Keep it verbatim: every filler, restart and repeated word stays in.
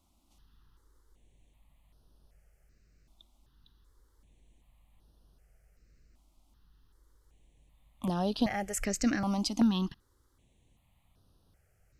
Now you can add this custom element to the main.